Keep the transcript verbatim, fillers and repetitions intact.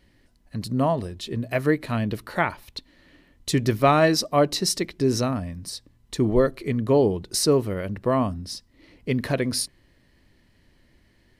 and knowledge in every kind of craft, to devise artistic designs, to work in gold, silver, and bronze, in cutting